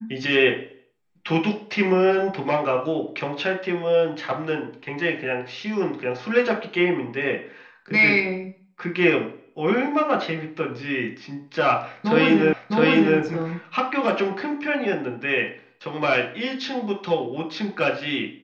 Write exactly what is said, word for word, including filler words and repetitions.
이제 도둑팀은 도망가고 경찰팀은 잡는 굉장히 그냥 쉬운 그냥 술래잡기 게임인데 근데 네. 그게 얼마나 재밌던지 진짜 너무 저희는 재밌, 너무 저희는 재밌죠. 학교가 좀 큰 편이었는데 정말 일 층부터 오 층까지